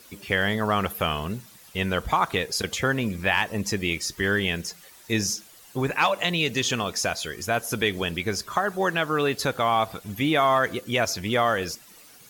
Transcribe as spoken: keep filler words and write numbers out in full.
carrying around a phone in their pocket. So turning that into the experience is without any additional accessories. That's the big win, because cardboard never really took off. V R, yes, V R is